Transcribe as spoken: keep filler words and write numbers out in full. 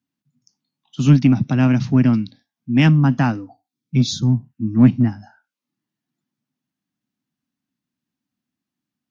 Sus últimas palabras fueron: "Me han matado, eso no es nada".